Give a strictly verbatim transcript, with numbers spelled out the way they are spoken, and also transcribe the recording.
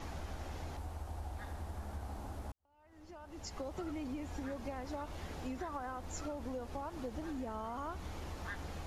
Şu an hiç çikolata bile yiyesim yok yani, şu an insan hayatı sorguluyor falan dedim ya.